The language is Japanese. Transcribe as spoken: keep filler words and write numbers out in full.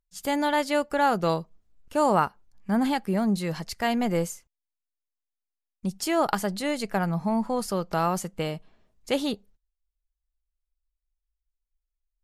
視点のラジオクラウド、今日はななひゃくよんじゅうはちかいめです。日曜朝じゅうじからの本放送と合わせて、ぜひ